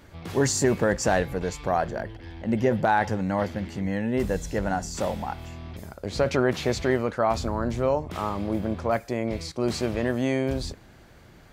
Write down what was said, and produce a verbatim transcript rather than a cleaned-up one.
We're super excited for this project and to give back to the Northman community that's given us so much. Yeah, there's such a rich history of lacrosse in Orangeville. Um, we've been collecting exclusive interviews.